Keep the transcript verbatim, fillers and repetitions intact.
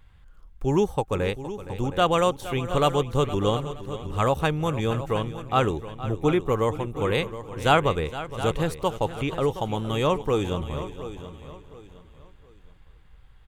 পুৰুষসকলে দুটা বাৰত শৃংখলাবদ্ধ দোলন, ভাৰসাম্য নিয়ন্ত্ৰণ আৰু মুকলি প্ৰদৰ্শন কৰে যাৰ বাবে যথেষ্ট শক্তি আৰু সমন্বয়ৰ প্ৰয়োজন হয়।